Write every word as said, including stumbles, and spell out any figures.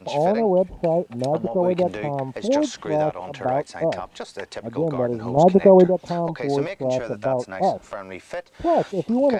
on our website, magic dot com is just screw that onto right side top, just a typical Again, garden hose connector. Okay, so making sure that that's nice and firmly fit. Plus, if you want to